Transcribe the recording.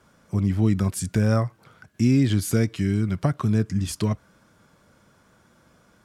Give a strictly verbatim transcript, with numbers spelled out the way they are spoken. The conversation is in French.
au niveau identitaire. Et je sais que ne pas connaître l'histoire